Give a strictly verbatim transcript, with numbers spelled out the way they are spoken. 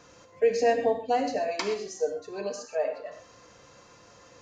For example, Plato uses them to illustrate